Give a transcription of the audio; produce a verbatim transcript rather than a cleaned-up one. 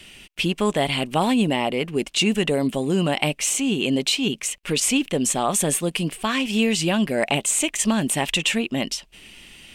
People that had volume added with Juvederm Voluma X C in the cheeks perceived themselves as looking five years younger at six months after treatment.